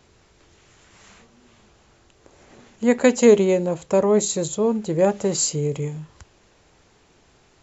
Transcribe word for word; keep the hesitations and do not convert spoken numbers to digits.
екатерина второй сезон девятая серия